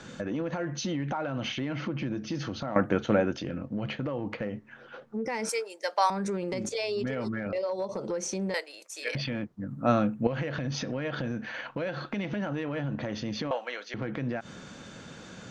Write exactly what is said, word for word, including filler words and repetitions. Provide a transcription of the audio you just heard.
因为它是基于大量的实验数据的基础上而得出来的结论，我觉得 OK。很感谢你的帮助，你的建议真的给了我很多新的理解。行行，嗯，我也很我也很我也跟你分享这些，我也很开心，希望我们有机会更加。